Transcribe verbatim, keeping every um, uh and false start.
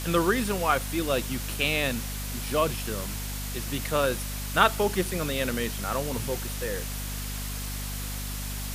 And the reason why I feel like you can judge them is because not focusing on the animation. I don't want to focus there.